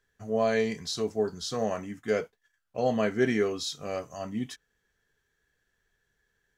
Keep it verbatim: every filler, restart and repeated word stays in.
Hawaii, and so forth and so on. You've got all of my videos uh, on YouTube.